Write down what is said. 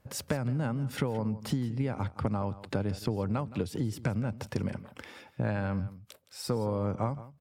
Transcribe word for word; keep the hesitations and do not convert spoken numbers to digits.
spännen från tidiga Aquanaut där det står Nautilus i spännet till och med. Eh, så ja.